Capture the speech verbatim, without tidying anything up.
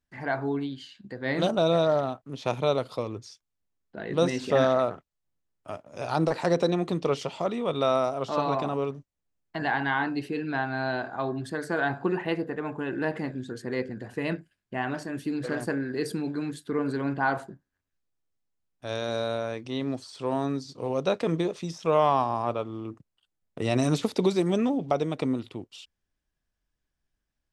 تحرقهوليش، انت لا فاهم. لا لا، مش هحرق لك خالص. طيب بس ف ماشي انا. عندك حاجة تانية ممكن ترشحها لي ولا ارشح لك انا اه برضه؟ لا، انا عندي فيلم انا او مسلسل، انا كل حياتي تقريبا كلها كانت مسلسلات، انت فاهم. يعني مثلا في تمام. مسلسل اسمه جيم اوف ثرونز، لو انت عارفه. جيم اوف ثرونز، هو ده كان بيبقى فيه صراع على ال... يعني انا شفت جزء منه وبعدين ما كملتوش.